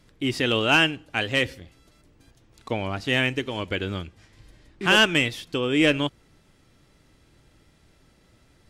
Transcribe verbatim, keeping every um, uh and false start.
y se lo dan al jefe, como básicamente como perdón. James todavía no